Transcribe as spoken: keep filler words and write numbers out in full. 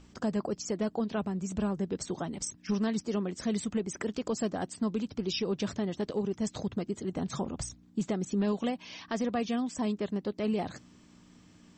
გადაკვეთისა და კონტრაბანდის ბრალდებებს უყენებს. ჟურნალისტი, რომელიც ხელისუფლების კრიტიკოსადაა, ცნობილი თბილისში ოჯახთან ერთად ორი ათას თხუთმეტი წლიდან ცხოვრობს. ის და მისი მეუღლე აზერბაიჯანულ საინტერნეტო ტელეარხ